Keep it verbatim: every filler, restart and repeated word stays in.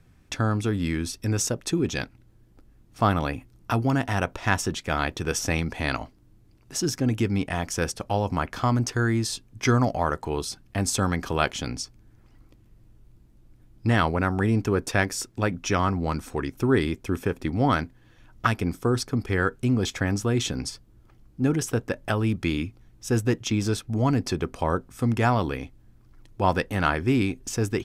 terms are used in the Septuagint. Finally, I want to add a passage guide to the same panel. This is going to give me access to all of my commentaries, journal articles, and sermon collections. Now, when I'm reading through a text like John one forty-three through fifty-one, I can first compare English translations. Notice that the L E B says that Jesus wanted to depart from Galilee, while the N I V says that